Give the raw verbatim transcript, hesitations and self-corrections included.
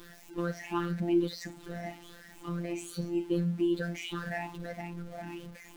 Roedd rhaid mynd i'r swyddfa, ond nes i ddim byd ond siarad meddai Ngwraig.